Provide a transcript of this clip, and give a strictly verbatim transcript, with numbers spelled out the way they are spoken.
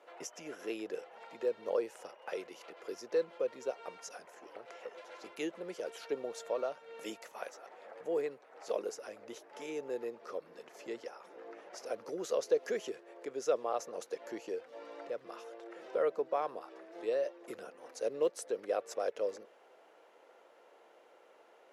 ist die Rede, die der neu vereidigte Präsident bei dieser Amtseinführung hält. Sie gilt nämlich als stimmungsvoller Wegweiser. Wohin soll es eigentlich gehen in den kommenden vier Jahren? Es ist ein Gruß aus der Küche, gewissermaßen aus der Küche der Macht. Barack Obama, wir erinnern uns, er nutzte im Jahr zweitausend